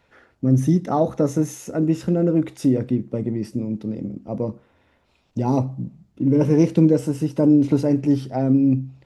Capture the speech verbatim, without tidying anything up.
Man sieht auch, dass es ein bisschen einen Rückzieher gibt bei gewissen Unternehmen. Aber ja, in welche Richtung das sich dann schlussendlich ähm,